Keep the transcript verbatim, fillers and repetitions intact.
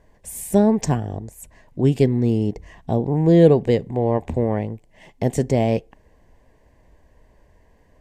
sometimes we can need a little bit more pouring. And today,